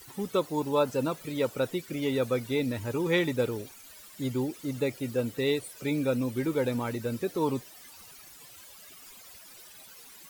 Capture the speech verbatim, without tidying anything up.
ಅಭೂತಪೂರ್ವ ಜನಪ್ರಿಯ ಪ್ರತಿಕ್ರಿಯೆಯ ಬಗ್ಗೆ ನೆಹರು ಹೇಳಿದರು. ಇದು ಇದ್ದಕ್ಕಿದ್ದಂತೆ ಸ್ಪ್ರಿಂಗ್ ಅನ್ನು ಬಿಡುಗಡೆ ಮಾಡಿದಂತೆ ತೋರುತ್ತಿದೆ.